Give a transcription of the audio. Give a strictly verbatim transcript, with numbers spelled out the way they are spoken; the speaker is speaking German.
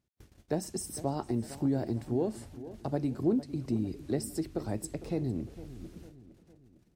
Das ist zwar ein früher Entwurf, aber die Grundidee lässt sich bereits erkennen.